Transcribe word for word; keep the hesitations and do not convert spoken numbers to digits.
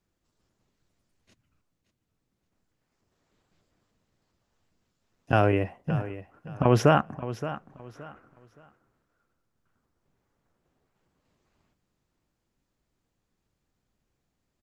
Oh yeah, yeah. Oh yeah. How was that? How was that? How was that? How was that?